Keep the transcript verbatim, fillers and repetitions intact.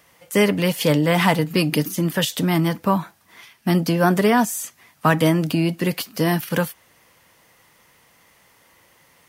Etter ble fjellet Herred bygget sin første menighet på, men du, Andreas, var den Gud brukte for å